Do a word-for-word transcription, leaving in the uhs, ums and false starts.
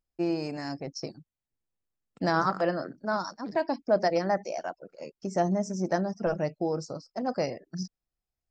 Sí, nada, qué chido. No, pero no, no, no creo que explotarían la Tierra, porque quizás necesitan nuestros recursos. Es lo que